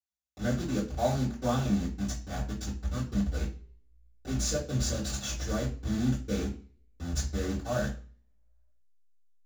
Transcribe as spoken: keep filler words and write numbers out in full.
Remember the appalling crime that these Catholics would contemplate. They'd set themselves to strike a new faith in its very heart.